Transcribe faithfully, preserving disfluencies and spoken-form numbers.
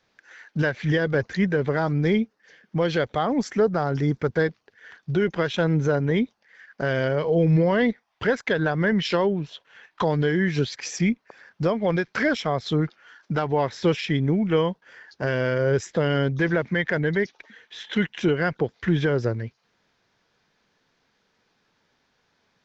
de la filière batterie devrait amener, moi je pense, là, dans les peut-être deux prochaines années, euh, au moins presque la même chose qu'on a eu jusqu'ici. Donc, on est très chanceux d'avoir ça chez nous, là. Euh, c'est un développement économique structurant pour plusieurs années.